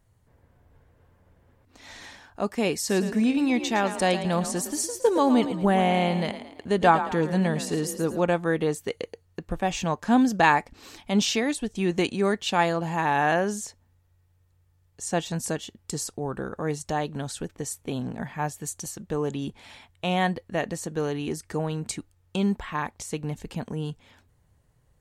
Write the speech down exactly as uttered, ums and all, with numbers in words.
Okay, so, so grieving your child's diagnosis, this is the moment when the doctor, the nurses, the whatever it is, the, the professional comes back and shares with you that your child has such and such disorder or is diagnosed with this thing or has this disability, and that disability is going to impact significantly